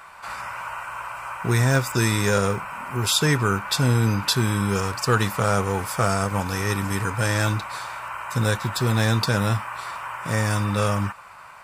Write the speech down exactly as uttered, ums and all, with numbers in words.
We have the uh, receiver tuned to uh, thirty-five oh five on the eighty meter band, connected to an antenna, and um,